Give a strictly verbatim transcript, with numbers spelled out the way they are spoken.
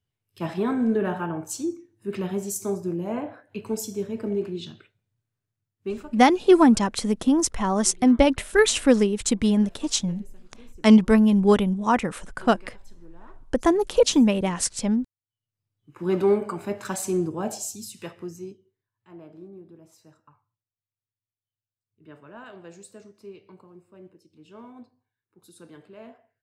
car rien ne la ralentit vu que la résistance de l'air est considérée comme négligeable. Then he went up to the king's palace and begged first for leave to be in the kitchen, and bring in wood and water for the cook. But then the kitchen maid asked him, On pourrait donc en fait tracer une droite ici, superposée à la ligne de la sphère A. Et bien voilà, on va juste ajouter encore une fois une petite légende, pour que ce soit bien clair.